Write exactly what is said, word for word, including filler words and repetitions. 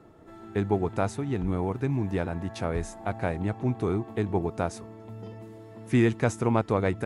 El Bogotazo y el nuevo orden mundial. Andy Chávez, academia punto edu, el Bogotazo. Fidel Castro mató a Gaitán.